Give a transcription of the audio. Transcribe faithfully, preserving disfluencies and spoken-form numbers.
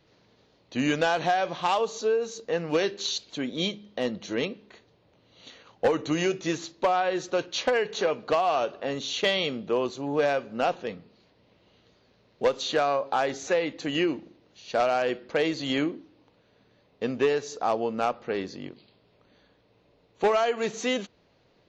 Do you not have houses in which to eat and drink? Or do you despise the church of God and shame those who have nothing? What shall I say to you? Shall I praise you? In this I will not praise you. For I received